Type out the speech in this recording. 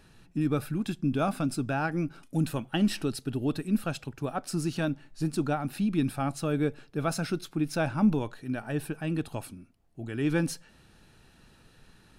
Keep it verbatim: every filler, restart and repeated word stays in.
In überfluteten Dörfern zu bergen und vom Einsturz bedrohte Infrastruktur abzusichern, sind sogar Amphibienfahrzeuge der Wasserschutzpolizei Hamburg in der Eifel eingetroffen. Roger Levens,